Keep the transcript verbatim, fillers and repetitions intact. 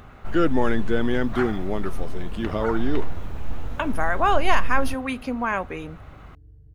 Good morning, Demi. I'm doing wonderful, thank you. How are you? I'm very well, yeah. How's your week in WoW been?